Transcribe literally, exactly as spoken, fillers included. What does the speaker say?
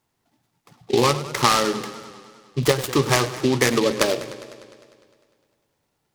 Worked hard just to have food and water.